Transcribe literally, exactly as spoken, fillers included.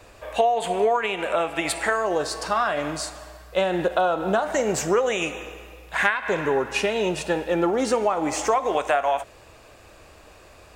Paul's warning of these perilous times, and um, nothing's really happened or changed, and, and the reason why we struggle with that often